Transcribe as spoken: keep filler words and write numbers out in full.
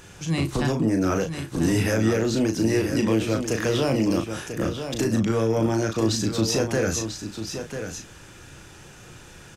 Podobnie, no ale ja, ja rozumiem, to nie, nie bądźmy aptekarzami, no, no. Wtedy była łamana konstytucja, teraz